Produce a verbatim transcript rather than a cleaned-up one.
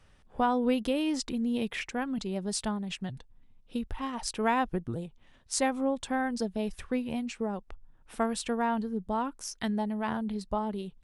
While we gazed in the extremity of astonishment, he passed rapidly several turns of a three-inch rope, first around the box and then around his body,